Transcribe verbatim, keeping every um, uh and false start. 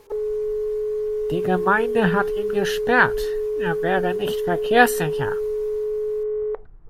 Die Gemeinde hat ihn gesperrt, er wäre nicht verkehrssicher.